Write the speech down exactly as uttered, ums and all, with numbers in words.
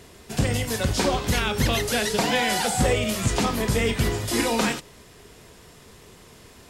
Came in a truck, now I fucked at the van. Mercedes coming, baby. You don't like